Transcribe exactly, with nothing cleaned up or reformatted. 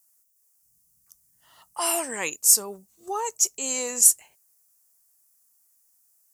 All right, so what is